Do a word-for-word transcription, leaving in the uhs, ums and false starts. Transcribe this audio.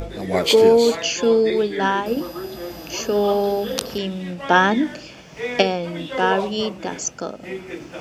Gochujang, Cheo Kim Ban, and Barry Desker.